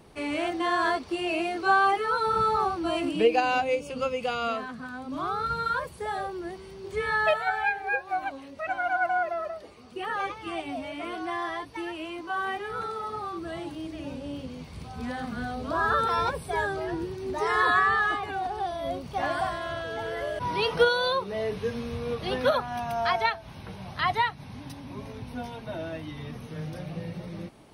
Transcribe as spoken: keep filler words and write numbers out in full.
के बारों महीने बिगाओ इसको बिगाओ मौसम क्या कहना के बारों महीने यहाँ मौसम रिंकू रिंकू आजा आजा